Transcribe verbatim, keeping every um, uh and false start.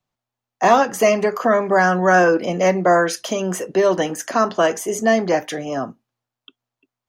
Alexander Crome Brown Road in Edinburgh's King's Buildings complex is named after him.